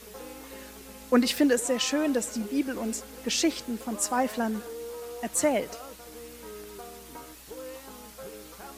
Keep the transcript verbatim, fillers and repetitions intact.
Und ich finde es sehr schön, dass die Bibel uns Geschichten von Zweiflern erzählt.